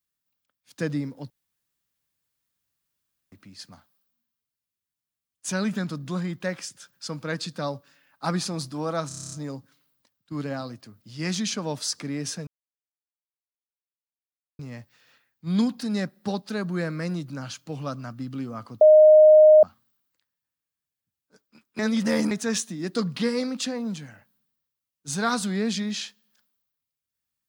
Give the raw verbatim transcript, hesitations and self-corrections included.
Vtedy im otvorili písma. Celý tento dlhý text som prečítal, aby som zdôraznil tú realitu. Ježišovo vzkriesenie nutne potrebuje meniť náš pohľad na Bibliu ako inej cesty. Je to game changer. Zrazu Ježiš